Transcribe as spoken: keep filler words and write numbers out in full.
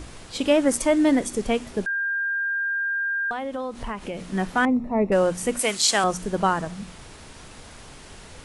She gave us ten minutes to take to the lighted old packet and a fine cargo of six-inch shells to the bottom.